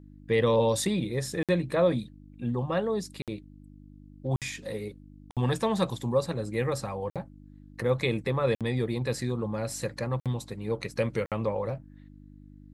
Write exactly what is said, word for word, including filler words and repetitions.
Pero sí, es, es delicado y lo malo es que, ush, eh, como no estamos acostumbrados a las guerras ahora, creo que el tema del Medio Oriente ha sido lo más cercano que hemos tenido, que está empeorando ahora.